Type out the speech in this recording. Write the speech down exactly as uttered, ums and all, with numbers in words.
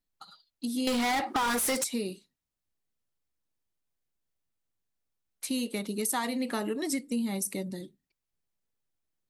ये है पांच से छह। ठीक है ठीक है, सारी निकालो ना जितनी है इसके अंदर।